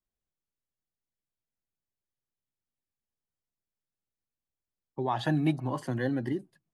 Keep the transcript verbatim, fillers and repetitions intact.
هو عشان نجم اصلا ريال مدريد.